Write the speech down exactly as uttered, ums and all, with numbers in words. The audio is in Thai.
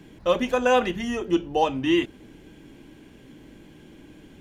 เออพี่ก็เริ่มดิพี่หยุดบ่นดิ